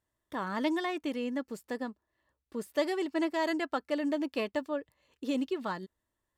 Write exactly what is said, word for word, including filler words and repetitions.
കാലങ്ങളായി തിരയുന്ന പുസ്തകം പുസ്തക വിൽപ്പനക്കാരൻറെ പക്കലുണ്ടെന്ന് കേട്ടപ്പോൾ എനിക്ക് വല്ലാ